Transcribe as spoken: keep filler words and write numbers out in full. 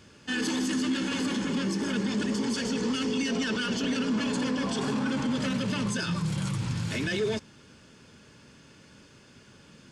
Engla Johansson